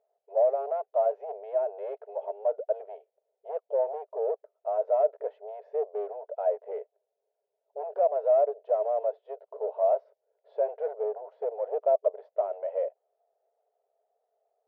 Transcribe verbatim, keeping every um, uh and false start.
مولانا قاضی میاں نیک محمد علوی یہ قومی کوٹ آزاد کشمیر سے بیروٹ آئے تھے۔ ان کا مزار جامع مسجد کھوہاس سینٹرل بیروٹ سے ملحقہ قبرستان میں ہے۔